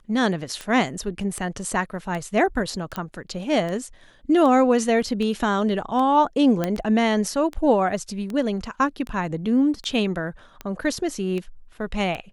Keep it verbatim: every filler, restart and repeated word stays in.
None of his friends would consent to sacrifice their personal comfort to his, nor was there to be found in all England a man so poor as to be willing to occupy the doomed chamber on Christmas Eve for pay.